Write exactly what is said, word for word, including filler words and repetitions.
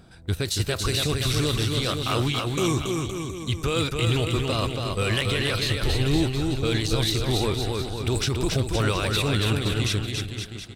Le fait, cette impression toujours de dire « Ah oui, eux, ils peuvent et nous on peut pas. Euh, la galère c'est pour nous, euh, les anges c'est pour eux. » Donc je peux comprendre leur réaction, mais d'un autre côté, je